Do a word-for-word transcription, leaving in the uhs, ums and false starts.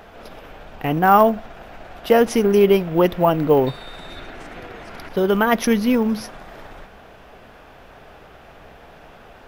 And now Chelsea leading with one goal. So the match resumes.